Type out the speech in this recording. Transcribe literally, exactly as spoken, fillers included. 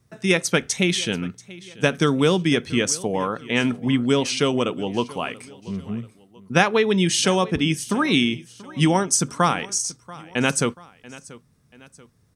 the expectation, the expectation that there will be a P S four and we will show what it will look like. Mm-hmm. That way, when you show up at E three, you aren't surprised, and that's okay.